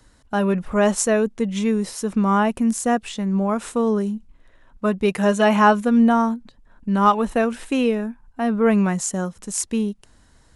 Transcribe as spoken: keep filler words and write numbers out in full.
I would press out the juice of my conception more fully, but because I have them not, not without fear, I bring myself to speak.